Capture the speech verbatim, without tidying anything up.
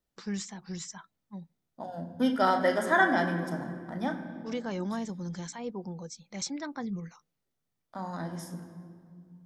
불사, 불사. 어. 어, 그러니까 내가 사람이 아닌 거잖아. 아니야? 우리가 영화에서 보는 그냥 사이보그인 거지. 내가 심장까지 몰라. 어, 알겠어.